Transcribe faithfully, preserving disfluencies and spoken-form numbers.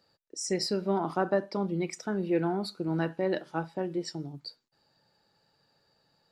C'est ce vent rabattant d'une extrême violence que l'on appelle rafale descendante.